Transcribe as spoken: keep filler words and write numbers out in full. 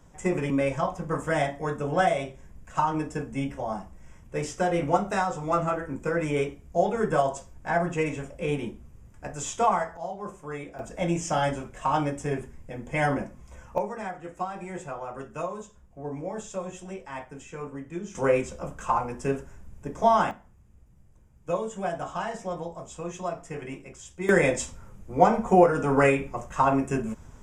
activity may help to prevent or delay cognitive decline. They studied one thousand one hundred thirty-eight older adults, average age of eighty. At the start, all were free of any signs of cognitive impairment. Over an average of five years, however, those who were more socially active showed reduced rates of cognitive decline. Those who had the highest level of social activity experienced one quarter the rate of cognitive decline.